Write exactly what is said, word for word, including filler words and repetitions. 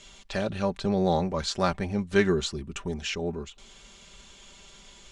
Tad helped him along by slapping him vigorously between the shoulders.